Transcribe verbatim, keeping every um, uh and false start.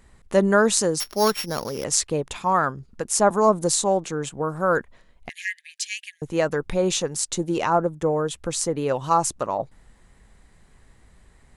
The nurses fortunately escaped harm, but several of the soldiers were hurt and had to be taken with the other patients to the out-of-doors Presidio Hospital.